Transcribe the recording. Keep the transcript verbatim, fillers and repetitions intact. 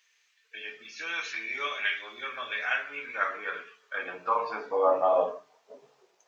El episodio se dio en el gobierno de Almir Gabriel, el entonces gobernador.